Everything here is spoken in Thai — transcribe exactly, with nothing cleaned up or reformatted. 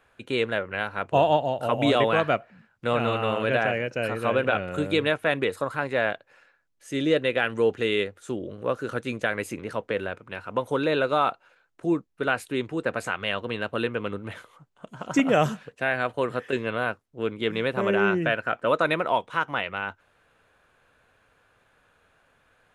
เกมอะไรแบบนี้ครับผมเขาเบียวไงแบบโนโนโนไม่ได้เขาเป็นแบบคือเกมนี้แฟนเบสค่อนข้างจะซีเรียสในการโรลเพลย์สูงว่าคือเขาจริงจังในสิ่งที่เขาเป็นอะไรแบบนี้ครับบางคนเล่นแล้วก็พูดเวลาสตรีมพูดแต่ภาษาแมวก็มีนะพอเล่นเป็นมนุษย์แมวจริงเหรอใช่ครับคนเขาตึงกันมากคุณเกมนี้ไม่ธรรมดาแฟนครับแต่ว่าตอนนี้มันออกภาคใหม่มา